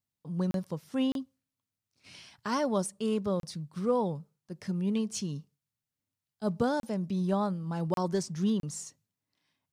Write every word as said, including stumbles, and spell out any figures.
women for free. I was able to grow the community above and beyond my wildest dreams.